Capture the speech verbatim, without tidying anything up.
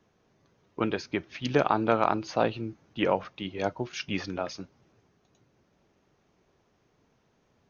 Und es gibt viele andere Anzeichen, die auf die Herkunft schließen lassen.